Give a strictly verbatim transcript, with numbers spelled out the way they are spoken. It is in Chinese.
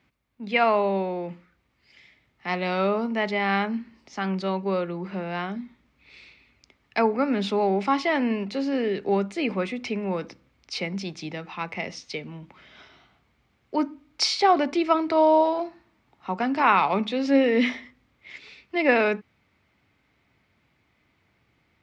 Yo， Hello， 大家上周过得如何啊？哎，我跟你们说，我发现就是我自己回去听我前几集的 podcast 节目，我笑的地方都好尴尬哦，就是那个